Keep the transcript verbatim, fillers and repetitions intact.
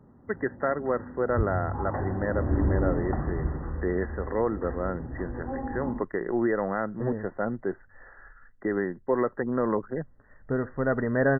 Que Star Wars fuera la, la primera primera de ese de ese rol, ¿verdad? En ciencia ficción, porque hubieron an, sí. muchas antes que por la tecnología. Pero fue la primera